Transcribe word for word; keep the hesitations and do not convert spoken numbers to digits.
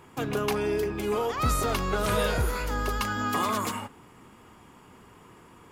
Nawe ni hope sana.